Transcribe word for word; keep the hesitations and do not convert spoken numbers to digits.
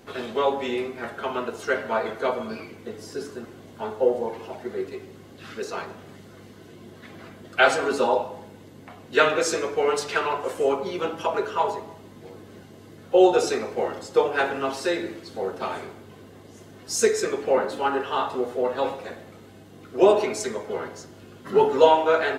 and well-being have come under threat by a government insistent on overpopulating this island. As a result, younger Singaporeans cannot afford even public housing. Older Singaporeans don't have enough savings for retirement. Sick Singaporeans find it hard to afford health care. Working Singaporeans work longer and